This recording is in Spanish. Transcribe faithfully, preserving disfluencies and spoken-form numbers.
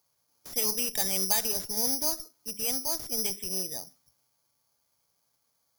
Se ubican en varios mundos y tiempos indefinidos.